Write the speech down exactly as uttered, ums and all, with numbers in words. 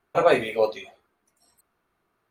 Barba i bigoti.